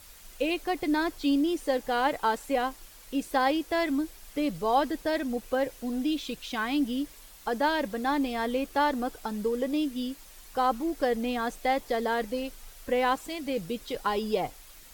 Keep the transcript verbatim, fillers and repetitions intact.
एह् घटना चीनी सरकार आसेआ ईसाई धर्म ते बौद्ध धर्म उप्पर उं'दी शिक्षाएं गी अधार बनाने आह्‌ले धार्मक अंदोलनें गी काबू करने आस्तै चला'रदे प्रयासें दे बिच्च आई ऐ।